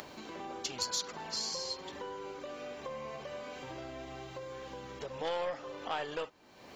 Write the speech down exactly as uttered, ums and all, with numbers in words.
of Jesus Christ. The more I look